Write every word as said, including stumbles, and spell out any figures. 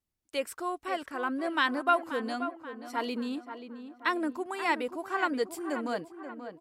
टेक्सखौ file खालामनो मानो बावखो नों, शालिनि? आं नोंखौ मैया बेखौ खालामनो थिनदोंमोन।